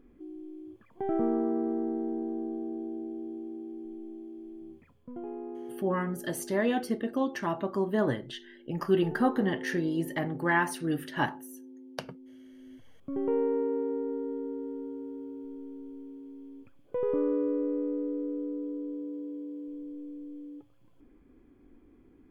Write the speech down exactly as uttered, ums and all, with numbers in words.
Forms a stereotypical tropical village, including coconut trees and grass-roofed huts.